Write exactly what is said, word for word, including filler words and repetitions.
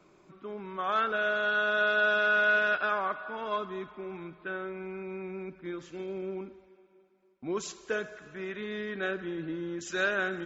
أنتم على أعقابكم تنكصون مستكبرين به سامرين